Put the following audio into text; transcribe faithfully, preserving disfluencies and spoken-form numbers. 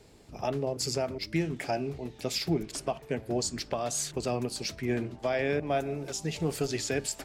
anderen zusammen spielen kann und das schult. Es macht mir großen Spaß, Posaune zu spielen, weil man es nicht nur für sich selbst